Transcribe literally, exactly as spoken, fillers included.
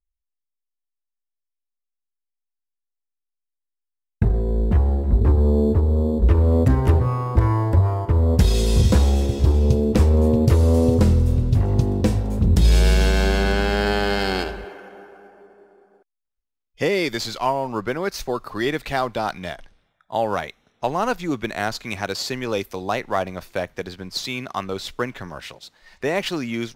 Hey, this is Aaron Rabinowitz for Creative Cow dot net. Alright, a lot of you have been asking how to simulate the light riding effect that has been seen on those Sprint commercials. They actually use